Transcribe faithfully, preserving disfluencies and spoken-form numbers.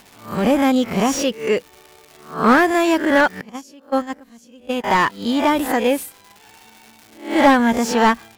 これらにクラシック。お案内役のクラシック音楽ファシリテーター、飯田ありさです。普段私は